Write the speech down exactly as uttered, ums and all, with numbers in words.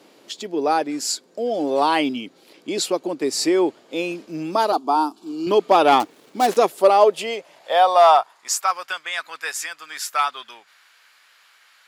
vestibulares online. Isso aconteceu em Marabá, no Pará. Mas a fraude, ela estava também acontecendo no estado do